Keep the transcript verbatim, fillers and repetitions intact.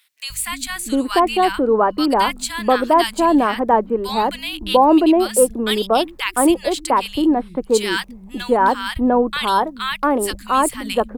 दिवसाच्या सुरुवातीला बगदादच्या नाहदा जिल्ह्यात बॉम्बने एक मिनीबस आणि एक टॅक्सी नष्ट केली, ज्यात नऊ ठार आणि आठ जखमी